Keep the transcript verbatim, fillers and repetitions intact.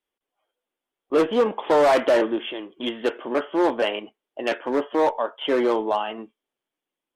Lithium chloride dilution uses a peripheral vein and a peripheral arterial line.